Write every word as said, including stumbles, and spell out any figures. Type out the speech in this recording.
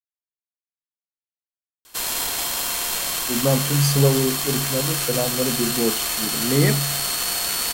Buradan tüm Slav ırklarına selamları bir borç duyuyorum. Neyim?